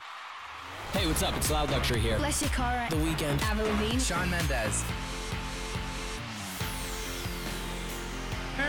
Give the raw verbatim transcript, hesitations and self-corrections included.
Hey, what's up? It's Loud Luxury here. Bless Your Cara. The Weeknd. Avril Lavigne. Shawn Mendes.